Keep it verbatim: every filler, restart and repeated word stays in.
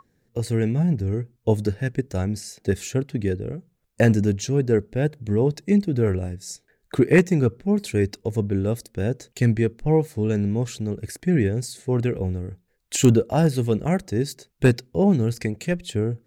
as a reminder of the happy times they've shared together and the joy their pet brought into their lives. Creating a portrait of a beloved pet can be a powerful and emotional experience for their owner. Through the eyes of an artist, pet owners can capture